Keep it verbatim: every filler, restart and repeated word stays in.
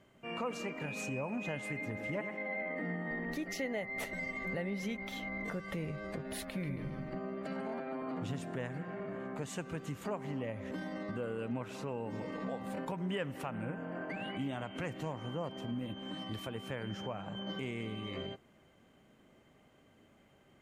Consécration, j'en suis très fier. Kitchenette, la musique côté obscur. J'espère que ce petit florilège de morceaux combien fameux, il y en a pléthore d'autres, mais il fallait faire un choix. Et